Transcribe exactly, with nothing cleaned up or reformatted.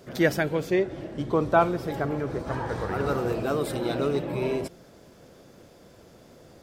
Aquí a San José y contarles el camino que estamos recorriendo. Álvaro Delgado señaló de que